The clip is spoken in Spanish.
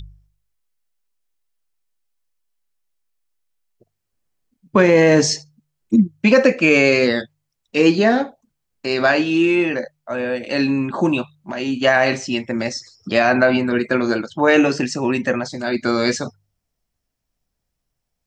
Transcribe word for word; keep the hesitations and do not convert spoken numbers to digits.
Pues fíjate que ella eh, va a ir eh, en junio, va a ir ya el siguiente mes. Ya anda viendo ahorita lo de los vuelos, el seguro internacional y todo eso.